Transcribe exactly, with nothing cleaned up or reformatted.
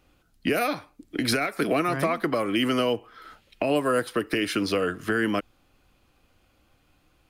Yeah, exactly. Why not right? talk about it, even though all of our expectations are very much